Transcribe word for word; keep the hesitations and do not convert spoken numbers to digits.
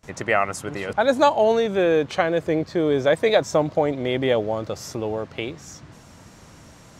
to be honest with you. And it's not only the China thing too, is I think at some point maybe I want a slower pace.